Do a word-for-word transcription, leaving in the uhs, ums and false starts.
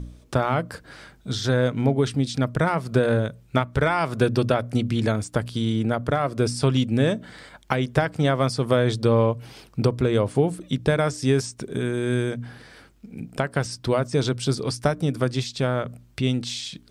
tak, że mogłeś mieć naprawdę, naprawdę dodatni bilans, taki naprawdę solidny, a i tak nie awansowałeś do, do playoffów i teraz jest yy, taka sytuacja, że przez ostatnie dwadzieścia pięć